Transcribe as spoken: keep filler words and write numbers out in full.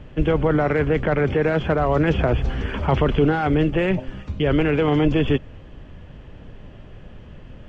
Por la red de carreteras aragonesas, afortunadamente, y al menos de momento,